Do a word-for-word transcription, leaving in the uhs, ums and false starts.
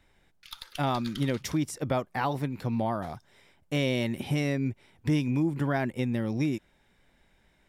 um, you know, tweets about Alvin Kamara and him being moved around in their league.